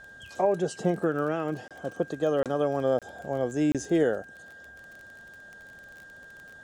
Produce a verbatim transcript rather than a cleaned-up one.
Oh, just tinkering around. I put together another one of one of these here.